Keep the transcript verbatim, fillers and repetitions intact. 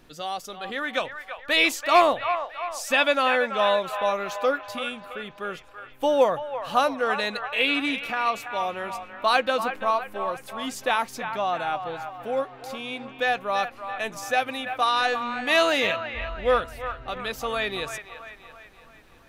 It was awesome, but here we go. Based on seven iron golem spawners, thirteen creepers, four hundred eighty cow spawners, five dozen prop four, three stacks of god apples, fourteen bedrock, and seventy-five million worth of miscellaneous.